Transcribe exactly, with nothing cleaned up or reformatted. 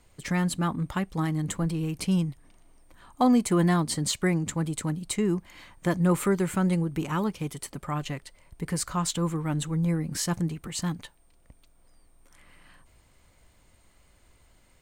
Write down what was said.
the Trans Mountain Pipeline in twenty eighteen, only to announce in spring twenty twenty-two that no further funding would be allocated to the project because cost overruns were nearing seventy percent.